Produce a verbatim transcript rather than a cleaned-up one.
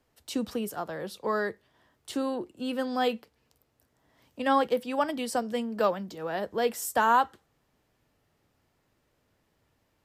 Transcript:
to please others, or to even, like, you know, like, if you want to do something, go and do it. Like, stop